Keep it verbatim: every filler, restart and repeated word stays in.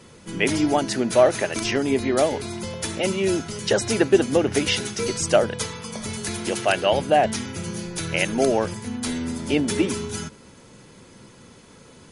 Maybe you want to embark on a journey of your own, and you just need a bit of motivation to get started. You'll find all of that and more in the